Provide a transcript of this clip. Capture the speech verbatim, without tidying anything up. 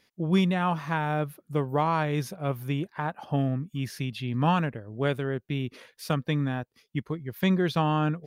we now have the rise of the at-home E C G monitor, whether it be something that you put your fingers on